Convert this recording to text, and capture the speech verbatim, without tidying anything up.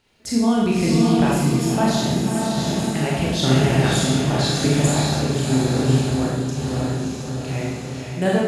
too long because you keep asking these questions. And I kept showing and asking questions because I thought it was really, really important. Okay? Another